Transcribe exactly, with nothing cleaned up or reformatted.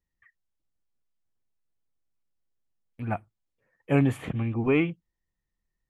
لا. ارنست هيمنجواي،